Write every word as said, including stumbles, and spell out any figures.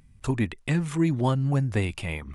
toted everyone when they came.